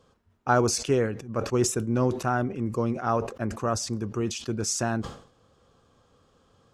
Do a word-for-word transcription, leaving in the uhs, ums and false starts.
I was scared, but wasted no time in going out and crossing the bridge to the sand.